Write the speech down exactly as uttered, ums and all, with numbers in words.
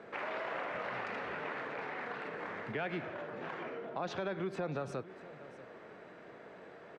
Գագիկ, աշխարհագրության դասատ։